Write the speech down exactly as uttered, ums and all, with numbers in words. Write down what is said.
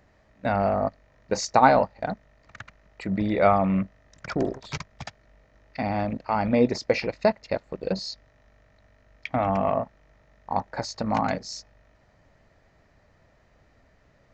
uh, the style here to be um, tools, and I made a special effect here for this. Uh, I'll customize